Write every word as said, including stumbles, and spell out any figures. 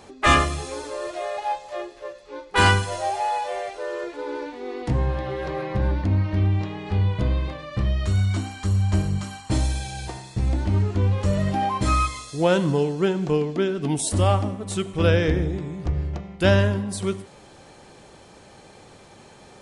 When marimba rhythm starts to play, dance with